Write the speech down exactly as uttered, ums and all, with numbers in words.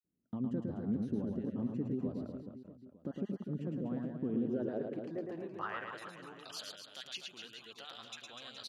आमच्या धार्मीक सुवातेर आमचे देव आसात तशेंच आमच्या गोंयांत पळयलें जाल्यार कितले तरी भायर पासून लोक आसात तांची कुलदैवता आमच्या गोंयांत आसा